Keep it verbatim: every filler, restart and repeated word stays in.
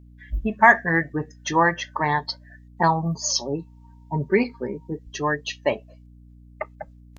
He partnered with George Grant Elmslie and briefly with George Fake.